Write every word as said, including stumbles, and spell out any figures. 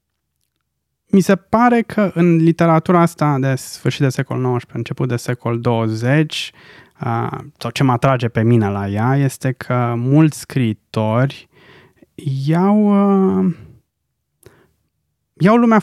Mi se pare că în literatura asta de sfârșit de secol nouăsprezece, început de secol douăzeci, sau ce mă atrage pe mine la ea, este că mulți scriitori iau, iau lumea